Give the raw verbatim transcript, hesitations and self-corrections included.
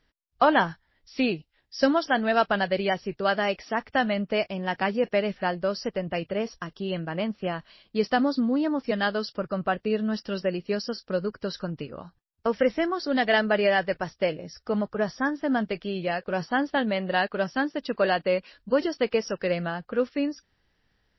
Hola, sí, somos la nueva panadería situada exactamente en la calle Pérez Galdós setenta y tres, aquí en Valencia, y estamos muy emocionados por compartir nuestros deliciosos productos contigo. Ofrecemos una gran variedad de pasteles, como croissants de mantequilla, croissants de almendra, croissants de chocolate, bollos de queso crema, cruffins,